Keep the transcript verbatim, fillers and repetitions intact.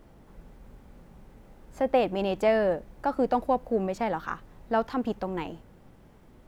State Manager ก็คือต้องควบคุมไม่ใช่เหรอคะแล้วทำผิดตรงไหน